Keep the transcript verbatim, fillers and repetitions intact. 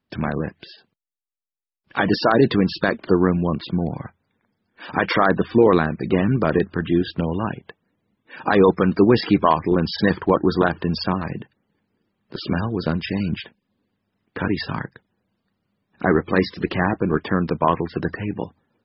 to my lips. I decided to inspect the room once more. I tried the floor lamp again, but it produced no light. I opened the whiskey bottle and sniffed what was left inside. The smell was unchanged. Cutty Sark. I replaced the cap and returned the bottle to the table.